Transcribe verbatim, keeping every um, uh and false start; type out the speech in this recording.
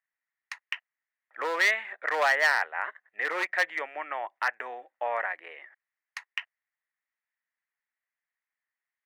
Rũĩ rwa Yala nĩ rũikagio mũno andũ orage.